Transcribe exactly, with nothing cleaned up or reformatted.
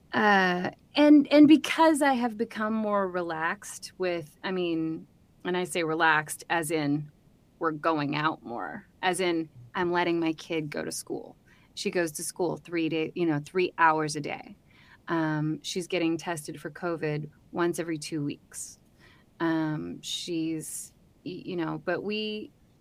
Uh, and and because I have become more relaxed with, I mean, and I say relaxed as in we're going out more, as in I'm letting my kid go to school. She goes to school three days, you know, three hours a day. Um, she's getting tested for COVID once every two weeks. Um, she's, y- you know, but we,